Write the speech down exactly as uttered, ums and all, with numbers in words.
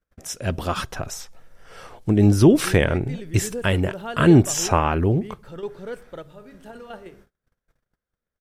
erbracht hast. Und insofern ist eine Anzahlung